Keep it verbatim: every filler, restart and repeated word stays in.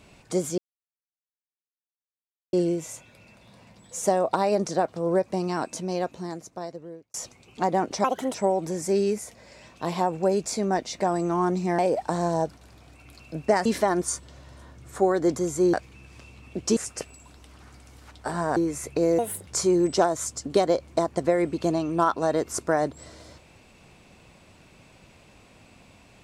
disease. So I ended up ripping out tomato plants by the roots. I don't try to control disease. I have way too much going on here. I, uh, best defense for the disease uh, is to just get it at the very beginning, not let it spread.